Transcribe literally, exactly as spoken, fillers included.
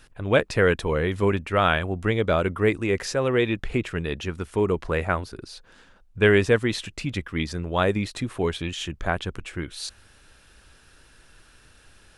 and wet territory voted dry will bring about a greatly accelerated patronage of the photoplay houses. There is every strategic reason why these two forces should patch up a truce.